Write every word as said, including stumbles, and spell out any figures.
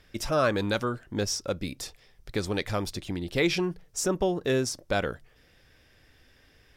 time and never miss a beat. Because when it comes to communication, simple is better.